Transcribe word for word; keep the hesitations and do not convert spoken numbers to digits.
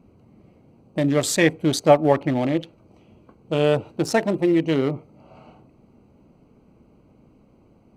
then you're safe to start working on it. Uh, the second thing you do